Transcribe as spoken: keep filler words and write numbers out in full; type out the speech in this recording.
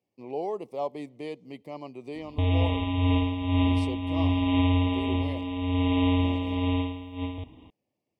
Lord, if thou be bid me come unto thee on the water. He said, come, and be to win.